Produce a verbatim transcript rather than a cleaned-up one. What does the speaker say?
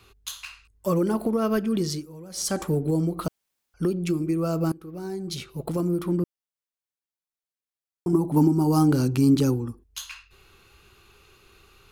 Olunaku lw'abajulizi olwa ssatu ogw'omukaaga lujjumbirwa abantu bangi okuva mu bitundu n'okuva mu mawanga ag'enjawulo.